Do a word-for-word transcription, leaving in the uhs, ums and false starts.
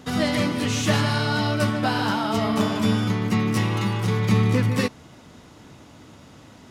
things to shout about.